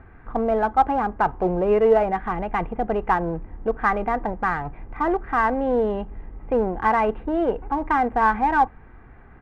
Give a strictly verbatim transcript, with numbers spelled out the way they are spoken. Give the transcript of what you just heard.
คอมเมนต์แล้วก็พยายามปรับปรุงเรื่อยๆนะคะในการที่จะบริการลูกค้าในด้านต่างๆถ้าลูกค้ามีสิ่งอะไรที่ต้องการจะให้เรา